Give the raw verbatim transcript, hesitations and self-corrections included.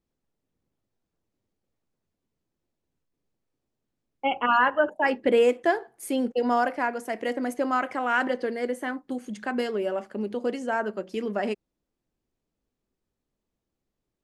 É, a água sai preta, sim, tem uma hora que a água sai preta, mas tem uma hora que ela abre a torneira e sai um tufo de cabelo, e ela fica muito horrorizada com aquilo, vai